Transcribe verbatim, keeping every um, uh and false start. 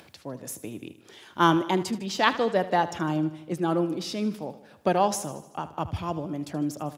for this baby. Um, and to be shackled at that time is not only shameful, but also a, a problem in terms of